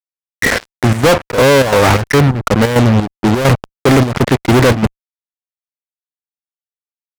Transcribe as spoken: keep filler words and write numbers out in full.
بالظبط اه وعلى سنه كمان واتجاه كل الماتشات الكبيرة